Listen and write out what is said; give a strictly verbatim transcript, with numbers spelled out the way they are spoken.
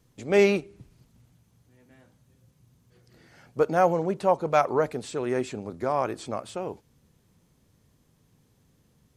me. Amen. But now when we talk about reconciliation with God, it's not so.